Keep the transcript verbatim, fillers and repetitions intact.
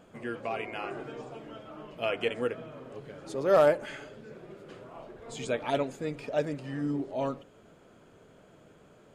your body not uh, getting rid of it. Okay. So I was like, all right. So she's like, I don't think, I think you aren't